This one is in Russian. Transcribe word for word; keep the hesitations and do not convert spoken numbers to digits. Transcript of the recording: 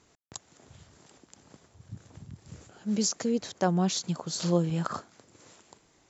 бисквит в домашних условиях